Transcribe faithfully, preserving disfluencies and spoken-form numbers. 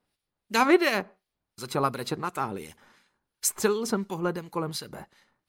Davide, začala brečet Natálie. Střelil jsem pohledem kolem sebe.